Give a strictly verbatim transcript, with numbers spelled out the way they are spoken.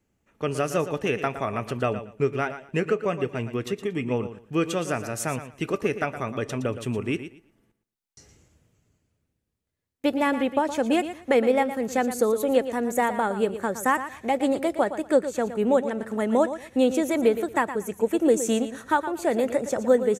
Còn giá dầu có thể tăng khoảng năm trăm đồng. Ngược lại, nếu cơ quan điều hành vừa trích quỹ bình ổn, vừa cho giảm giá xăng thì có thể tăng khoảng bảy trăm đồng trên một lít. Việt Nam Report cho biết bảy mươi lăm phần trăm số doanh nghiệp tham gia bảo hiểm khảo sát đã ghi nhận kết quả tích cực trong quý một năm hai không hai mốt, nhưng trước diễn biến phức tạp của dịch Covid mười chín, họ cũng trở nên thận trọng hơn về